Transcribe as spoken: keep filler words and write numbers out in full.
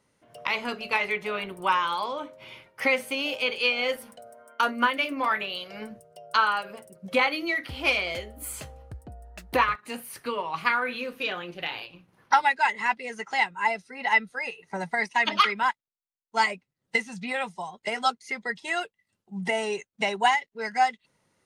I hope you guys are doing well. Chrissy, it is a Monday morning of getting your kids back to school. How are you feeling today? Oh my God, happy as a clam. I have freed, I'm free for the first time in three months. Like, this is beautiful. They looked super cute. They, they went, we're good.